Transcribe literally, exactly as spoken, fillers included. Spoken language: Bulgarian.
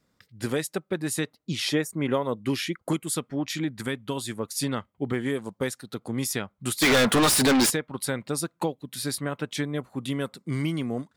двеста петдесет и шест милиона души, които са получили две дози ваксина, обяви Европейската комисия. Достигането на седемдесет процента, за колкото се смята, че е необходимият минимум